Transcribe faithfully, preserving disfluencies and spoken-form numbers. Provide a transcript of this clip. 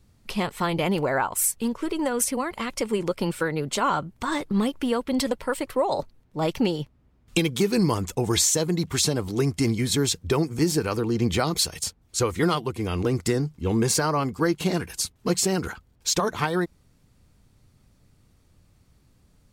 can't find anywhere else, including those who aren't actively looking for a new job, but might be open to the perfect role, like me. In a given month, over seventy percent of LinkedIn users don't visit other leading job sites. So if you're not looking on LinkedIn, you'll miss out on great candidates, like Sandra. Start hiring.